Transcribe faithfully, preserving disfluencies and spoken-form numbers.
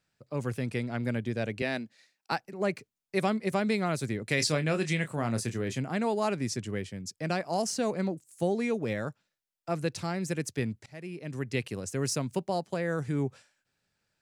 overthinking. I'm going to do that again. I, like, if I'm if I'm being honest with you, okay, so I know the Gina Carano situation. I know a lot of these situations. And I also am fully aware of the times that it's been petty and ridiculous. There was some football player who